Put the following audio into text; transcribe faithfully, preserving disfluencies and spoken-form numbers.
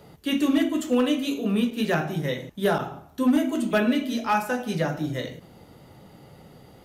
कि तुम्हें कुछ होने की उम्मीद की जाती है या तुम्हें कुछ बनने की आशा की जाती है।